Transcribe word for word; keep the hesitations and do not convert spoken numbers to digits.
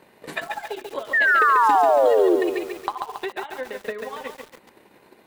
If they wanted